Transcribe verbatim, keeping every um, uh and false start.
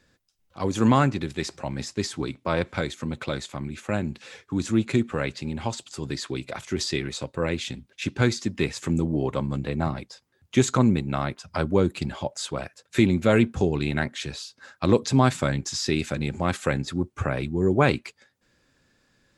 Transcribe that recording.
I was reminded of this promise this week by a post from a close family friend who was recuperating in hospital this week after a serious operation. She posted this from the ward on Monday night. Just gone midnight, I woke in hot sweat, feeling very poorly and anxious. I looked to my phone to see if any of my friends who would pray were awake.